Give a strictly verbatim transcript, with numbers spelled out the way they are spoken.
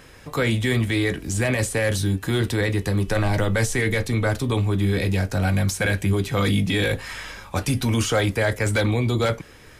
Kai Gyöngyvér zeneszerző, költő, egyetemi tanárral beszélgetünk, bár tudom, hogy ő egyáltalán nem szereti, hogyha így a titulusait elkezdem mondogatni.